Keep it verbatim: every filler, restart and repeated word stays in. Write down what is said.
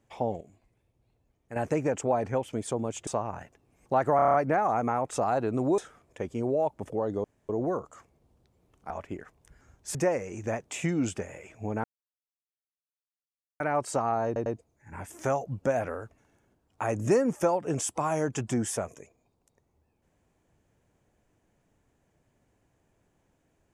home. And I think that's why it helps me so much to outside. Like right now, I'm outside in the woods, taking a walk before I go to work out here. Today, that Tuesday, when I got outside and I felt better, I then felt inspired to do something.